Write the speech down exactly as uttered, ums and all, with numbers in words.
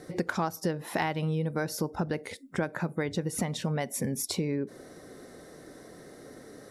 the cost of adding universal public drug coverage of essential medicines to